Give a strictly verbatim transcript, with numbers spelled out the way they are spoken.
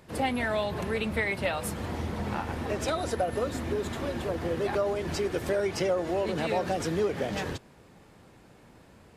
ten-year-old reading fairy tales. Uh, and tell us about those those twins right there. They yeah. go into the fairy tale world they and do. have all kinds of new adventures. Yeah.